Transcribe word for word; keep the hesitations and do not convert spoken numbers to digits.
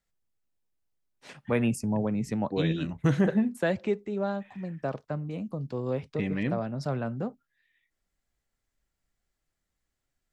Buenísimo, buenísimo. Y Bueno, ¿sabes qué te iba a comentar también con todo esto que dime. estábamos hablando?